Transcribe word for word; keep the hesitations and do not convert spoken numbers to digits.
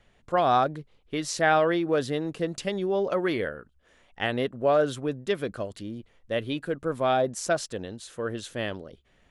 Prague, his salary was in continual arrear, and it was with difficulty that he could provide sustenance for his family.